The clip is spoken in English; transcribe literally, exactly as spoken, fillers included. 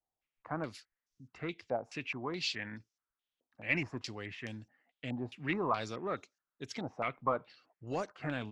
kind of take that situation, any situation, and just realize that, look, it's going to suck, but what can I